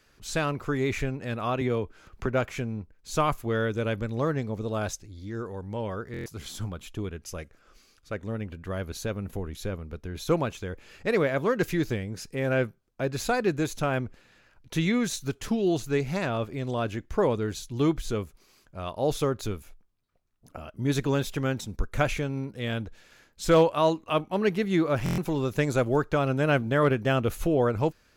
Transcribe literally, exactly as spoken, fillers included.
sound creation and audio production software that I've been learning over the last year or more. It's, there's so much to it. It's like it's like learning to drive a seven forty-seven, but there's so much there. Anyway, I've learned a few things, and I've I decided this time to use the tools they have in Logic Pro. There's loops of uh, all sorts of uh, musical instruments and percussion, and so I'll I'm, I'm going to give you a handful of the things I've worked on, and then I've narrowed it down to four, and hope